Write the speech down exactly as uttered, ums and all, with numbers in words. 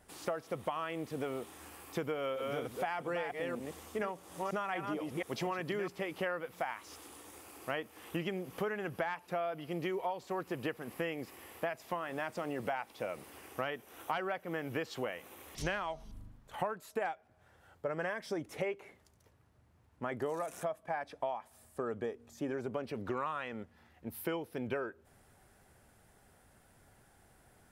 starts to bind to the to the, the, the fabric, and you know, it's not ideal. What you want to do is take care of it fast, right? You can put it in a bathtub, you can do all sorts of different things. That's fine, that's on your bathtub, right? I recommend this way. Now, it's a hard step, but I'm gonna actually take my GoRuck Tough Patch off for a bit. See, there's a bunch of grime and filth and dirt.